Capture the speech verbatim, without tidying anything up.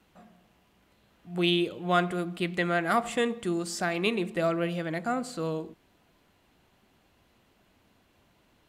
we want to give them an option to sign in if they already have an account. So